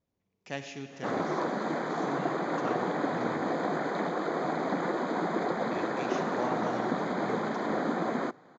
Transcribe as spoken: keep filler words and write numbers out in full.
Cashew Terrace, Sung Chang Road, and Edgewater Road.